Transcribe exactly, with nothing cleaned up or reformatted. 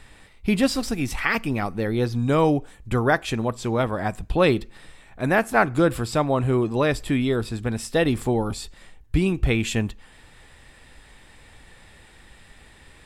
He just looks like he's hacking out there. He has no direction whatsoever at the plate. And that's not good for someone who the last two years has been a steady force, being patient.